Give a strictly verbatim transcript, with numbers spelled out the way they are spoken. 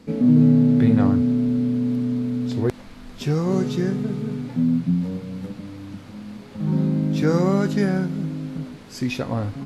B nine. So we Georgia, Georgia, C sharp minor.